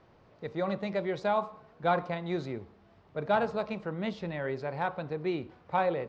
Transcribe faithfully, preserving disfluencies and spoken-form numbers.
If you only think of yourself, God can't use you. But God is looking for missionaries that happen to be pilots,